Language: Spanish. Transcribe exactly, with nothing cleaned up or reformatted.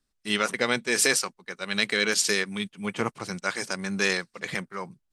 Y básicamente es eso, porque también hay que ver ese, muy, muchos los porcentajes también de, por ejemplo,